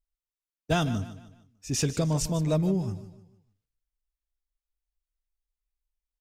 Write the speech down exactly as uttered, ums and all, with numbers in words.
Dame, si c'est le commencement de l'amour,